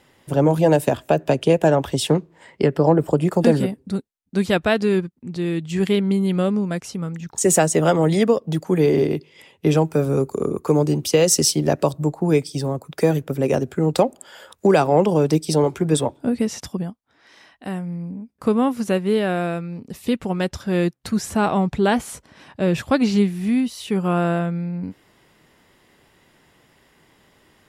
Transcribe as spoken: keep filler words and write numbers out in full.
Vraiment rien à faire, pas de paquet, pas d'impression, et elle peut rendre le produit quand okay. elle veut. Donc, donc il y a pas de de durée minimum ou maximum du coup. C'est ça, c'est vraiment libre. Du coup, les les gens peuvent commander une pièce et s'ils la portent beaucoup et qu'ils ont un coup de cœur, ils peuvent la garder plus longtemps ou la rendre dès qu'ils en ont plus besoin. Ok, c'est trop bien. Euh, comment vous avez euh, fait pour mettre euh, tout ça en place? euh, Je crois que j'ai vu sur euh,